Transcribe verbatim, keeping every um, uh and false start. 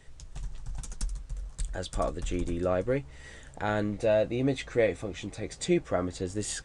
as part of the G D library. And uh, the image create function takes two parameters. This